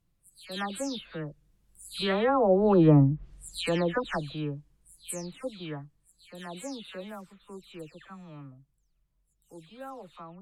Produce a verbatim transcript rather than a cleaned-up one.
Yɛnadwenhwɛ, yɛyɛ wɔwɔ yɛn, yɛnadwakadeɛ, yɛntebea, yɛnadwenhwɛ ne afoforɔ pii ɛkeka ho no. Obiara wɔ fa